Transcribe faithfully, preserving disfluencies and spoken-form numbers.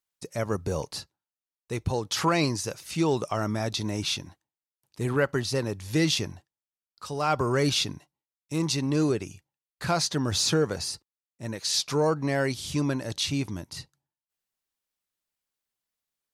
ever built. They pulled trains that fueled our imagination. They represented vision, collaboration, ingenuity, customer service, and extraordinary human achievement.